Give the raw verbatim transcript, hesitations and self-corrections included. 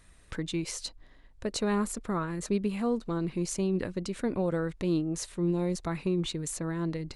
produced. But to our surprise, we beheld one who seemed of a different order of beings from those by whom she was surrounded.